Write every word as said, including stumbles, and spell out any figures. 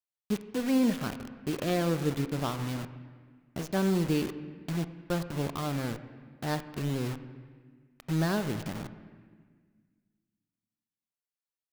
His serene height, the heir of the Duke of Omnium, has done me the inexpressible honor of asking you to marry him.